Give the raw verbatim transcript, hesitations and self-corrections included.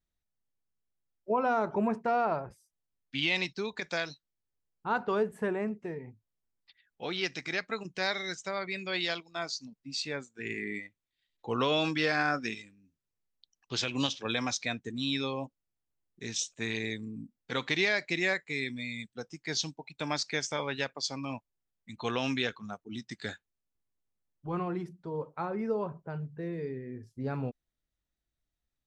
Hola, ¿cómo estás? Bien, ¿y tú qué tal? Ah, todo excelente. Oye, te quería preguntar, estaba viendo ahí algunas noticias de Colombia, de pues algunos problemas que han tenido, este, pero quería, quería que me platiques un poquito más qué ha estado allá pasando en Colombia con la política. Bueno, listo. Ha habido bastantes, digamos,